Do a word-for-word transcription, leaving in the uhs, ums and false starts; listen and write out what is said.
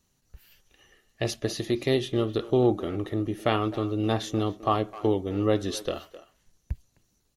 A specification of the organ can be found on the National Pipe Organ Register.